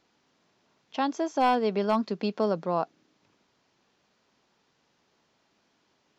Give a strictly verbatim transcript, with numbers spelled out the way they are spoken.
chances are they belong to people abroad